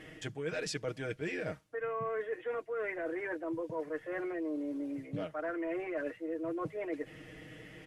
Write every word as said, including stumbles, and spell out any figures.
¿Se puede dar ese partido de despedida? Pero yo, yo no puedo ir a River tampoco a ofrecerme ni, ni, ni, claro. ni pararme ahí a decir, no, no tiene que ser.